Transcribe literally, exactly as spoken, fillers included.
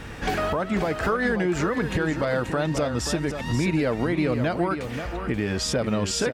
Brought to you by Courier Newsroom and carried by our friends on the Civic Media Radio Network. It is seven oh six.